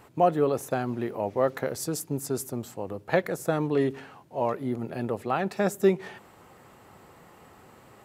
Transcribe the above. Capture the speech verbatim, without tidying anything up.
module assembly or worker assistance systems for the pack assembly or even end-of-line testing.